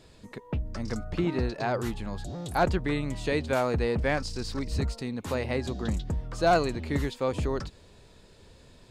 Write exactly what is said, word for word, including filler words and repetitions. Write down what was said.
and competed at regionals. After beating Shades Valley, they advanced to the Sweet sixteen to play Hazel Green. Sadly, the Cougars fell short